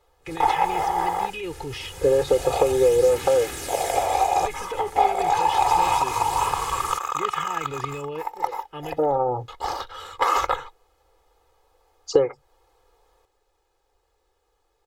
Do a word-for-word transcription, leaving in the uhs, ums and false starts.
In het Chinese video kush. Pero eso está jodido, bro, ¿sabes? This is the opium in kush smoky. Gets high, goes, you know what? I'm like... Oh. Sick.